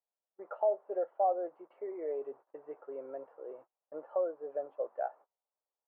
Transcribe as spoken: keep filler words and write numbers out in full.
recalls that her father deteriorated physically and mentally until his eventual death.